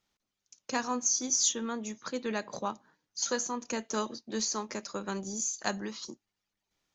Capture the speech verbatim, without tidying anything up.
quarante-six chemin du Pré de la Croix, soixante-quatorze, deux cent quatre-vingt-dix à Bluffy